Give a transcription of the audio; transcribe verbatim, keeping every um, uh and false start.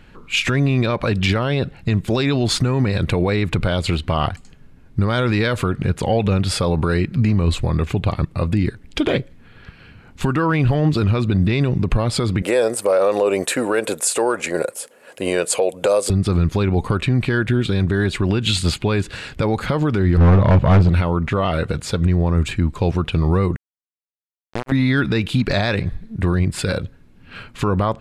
stringing up a giant inflatable snowman to wave to passersby. No matter the effort, it's all done to celebrate the most wonderful time of the year, today. For Doreen Holmes and husband Daniel, the process begins by unloading two rented storage units. The units hold dozens of inflatable cartoon characters and various religious displays that will cover their yard off Eisenhower Drive at seventy-one oh two Culverton Road. Every year, they keep adding, Doreen said. For about